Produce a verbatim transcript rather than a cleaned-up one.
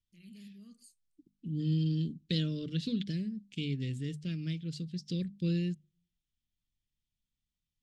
Mm, pero resulta que desde esta Microsoft Store puedes